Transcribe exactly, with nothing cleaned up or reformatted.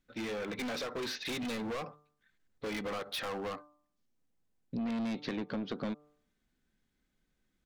है, लेकिन ऐसा कोई सीन नहीं हुआ, तो ये बड़ा अच्छा हुआ। नहीं नहीं चलिए, कम से कम